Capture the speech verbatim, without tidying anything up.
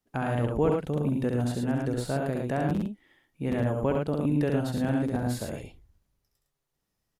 Aeropuerto Internacional de Osaka Itami y el Aeropuerto Internacional de Kansai.